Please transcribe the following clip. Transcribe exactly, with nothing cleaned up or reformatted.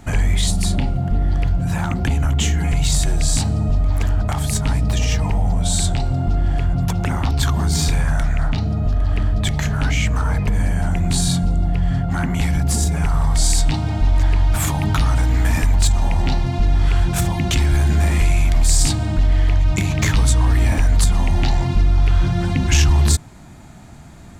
Most there be no traces outside the shores. The blood was in to crush my bones, my muted cells, forgotten mental, forgiven names, echoes oriental, short